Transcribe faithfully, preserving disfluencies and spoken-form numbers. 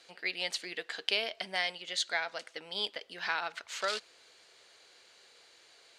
ingredients for you to cook it, and then you just grab like the meat that you have frozen.